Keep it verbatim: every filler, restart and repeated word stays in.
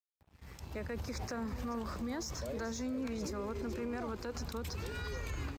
Я каких-то новых мест даже и не видела. Вот, например, вот этот вот